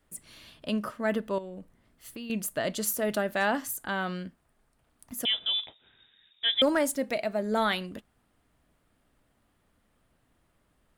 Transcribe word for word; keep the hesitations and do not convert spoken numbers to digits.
incredible feeds that are just so diverse. Um, so it's almost a bit of a line